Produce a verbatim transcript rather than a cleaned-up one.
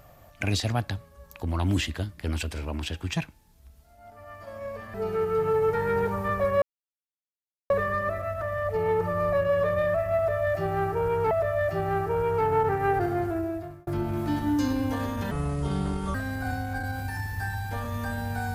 reservata, como la música que nosotros vamos a escuchar.